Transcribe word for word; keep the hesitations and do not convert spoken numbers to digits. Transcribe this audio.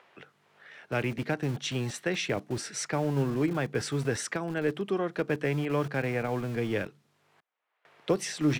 L-a ridicat în cinste și a pus scaunul lui mai pe sus de scaunele tuturor căpetenilor care erau lângă el. Toți slujitorii